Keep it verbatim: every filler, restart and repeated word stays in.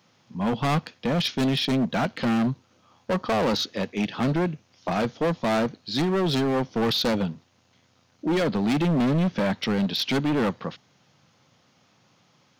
mohawk dash finishing dot com or call us at eight hundred, five four five, zero zero four seven. We are the leading manufacturer and distributor of professional